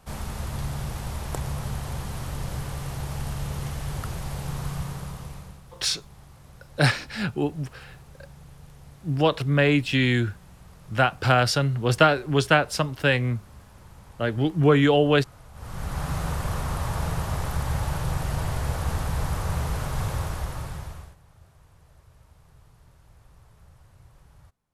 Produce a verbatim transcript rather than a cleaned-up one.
What made you that person? Was that was that something like w were you always